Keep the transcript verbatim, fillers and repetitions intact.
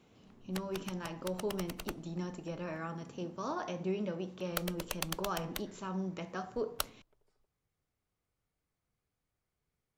you know we can like go home and eat dinner together around the table, and during the weekend we can go out and eat some better food.